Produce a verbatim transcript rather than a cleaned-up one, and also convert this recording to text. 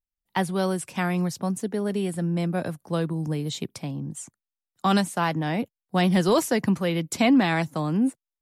as well as carrying responsibility as a member of global leadership teams. On a side note, Wayne has also completed ten marathons